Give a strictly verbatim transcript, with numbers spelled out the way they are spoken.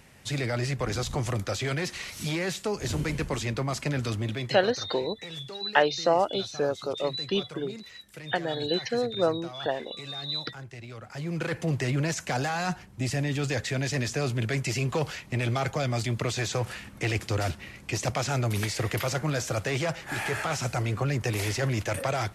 ilegales y por esas confrontaciones, y esto es un veinte por ciento más que en el dos mil veinticuatro. Telescope, I saw a circle of deep blue and a little round planet. El año anterior. Hay un repunte, hay una escalada, dicen ellos, de acciones en este dos mil veinticinco en el marco además de un proceso electoral. ¿Qué está pasando, ministro? ¿Qué pasa con la estrategia y qué pasa también con la inteligencia militar para